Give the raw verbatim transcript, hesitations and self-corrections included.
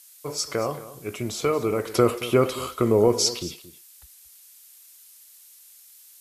Komorowska est une sœur de l'acteur Piotr Komorowski.